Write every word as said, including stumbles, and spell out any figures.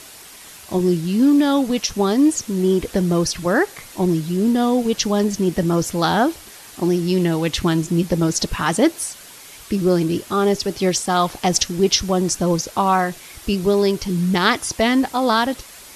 Only you know which ones need the most work. Only you know which ones need the most love. Only you know which ones need the most deposits. Be willing to be honest with yourself as to which ones those are. Be willing to not spend a lot of